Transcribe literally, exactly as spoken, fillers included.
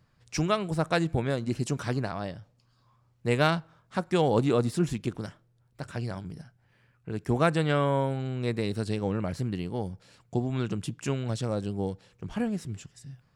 중간고사까지 보면 이제 대충 각이 나와요. 내가 학교 어디 어디 쓸 수 있겠구나. 딱 각이 나옵니다. 그래서 교과 전형에 대해서 저희가 오늘 말씀드리고 그 부분을 좀 집중하셔가지고 좀 활용했으면 좋겠어요.